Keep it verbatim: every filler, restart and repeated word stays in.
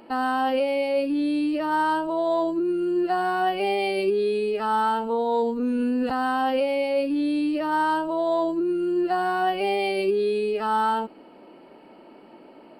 あえいあおうあえいあおうあえいあおうあえいあ